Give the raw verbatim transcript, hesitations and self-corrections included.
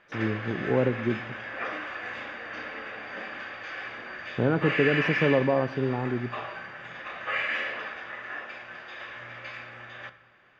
طيب وارد جدا. يعني انا كنت جايب الشاشه ال أربعة وعشرين اللي عندي دي.